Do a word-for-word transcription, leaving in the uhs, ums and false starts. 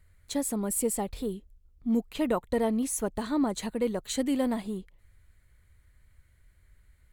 च्या समस्येसाठी मुख्य डॉक्टरांनी स्वतः माझ्याकडे लक्ष दिलं नाही.